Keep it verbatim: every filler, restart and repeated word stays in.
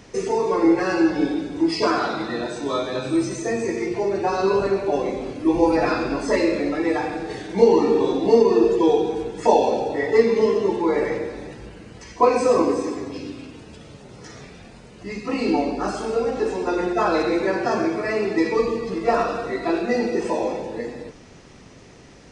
Si formano in anni cruciali della sua, della sua esistenza e che come da allora in poi lo muoveranno sempre in maniera molto, molto forte e molto coerente. Quali sono questi principi? Il primo, assolutamente fondamentale, che in realtà riprende poi tutti gli altri, è talmente forte